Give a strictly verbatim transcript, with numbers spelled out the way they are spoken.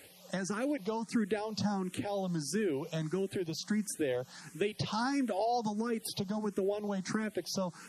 as I would go through downtown Kalamazoo and go through the streets there, they timed all the lights to go with the one-way traffic. So